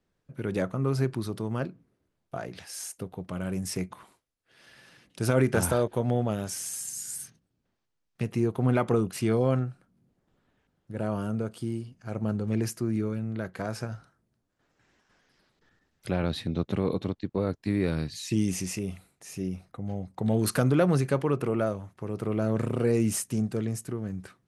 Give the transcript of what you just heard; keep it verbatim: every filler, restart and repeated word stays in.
Pero ya cuando se puso todo mal, bailas, tocó parar en seco. Entonces ahorita he Ah, estado como más metido como en la producción, grabando aquí, armándome el estudio en la casa. claro, haciendo otro, otro tipo de actividades. Sí, sí, sí, sí, como, como buscando la música por otro lado, por otro lado re distinto el instrumento.